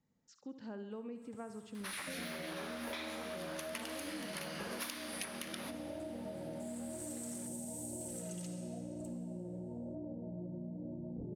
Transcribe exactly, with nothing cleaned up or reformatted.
זכות הלא מיטיבה הזאת שמייחדת.